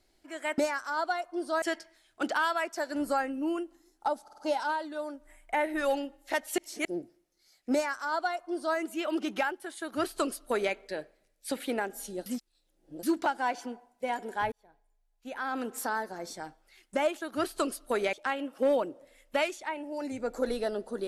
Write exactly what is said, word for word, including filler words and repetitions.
mehr arbeiten solltet und Arbeiterinnen sollen nun auf Reallohnerhöhungen verzichten. Mehr arbeiten sollen sie, um gigantische Rüstungsprojekte zu finanzieren. Die Superreichen werden reicher, die Armen zahlreicher. Welche Rüstungsprojekte? Ein Hohn. Welch ein Hohn, liebe Kolleginnen und Kollegen.